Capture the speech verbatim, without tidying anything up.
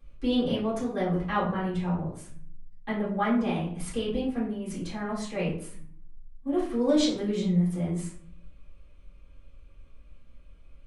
being able to live without money troubles, and of one day escaping from these eternal straits. What a foolish illusion this is!